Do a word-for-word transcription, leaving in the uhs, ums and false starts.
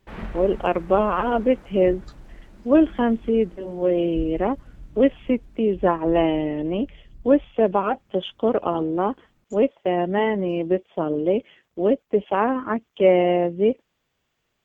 والأربعة بتهز، والخمسة دويرة، والستة زعلانة، والسبعة بتشكر الله، والثمانية بتصلي، والتسعة عكازة.